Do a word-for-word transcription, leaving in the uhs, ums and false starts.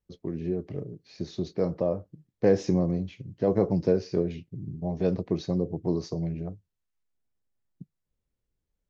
por dia para se sustentar pessimamente, que é o que acontece hoje com noventa por cento da população mundial.